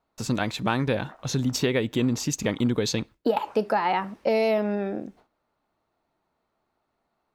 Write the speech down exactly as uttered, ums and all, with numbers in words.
så sådan et arrangement der, og så lige tjekker igen en sidste gang, inden du går i seng? Ja, det gør jeg. Øhm...